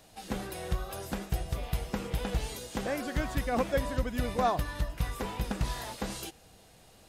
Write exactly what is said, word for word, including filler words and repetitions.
Things are good, Chica. I hope things are good with you as well.